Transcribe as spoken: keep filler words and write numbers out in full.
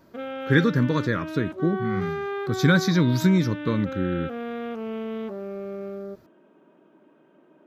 그래도 덴버가 제일 앞서 있고 음. 또 지난 시즌 우승이 줬던 그